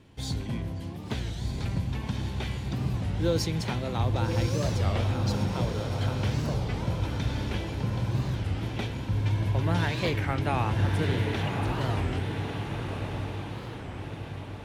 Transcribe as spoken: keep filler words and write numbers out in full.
食欲。热心肠的老板还给我搅了糖霜到我的汤门口。我们还可以看到啊，它这里。